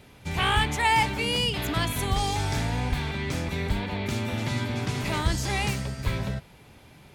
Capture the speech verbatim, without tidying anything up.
Country feeds my soul. Country.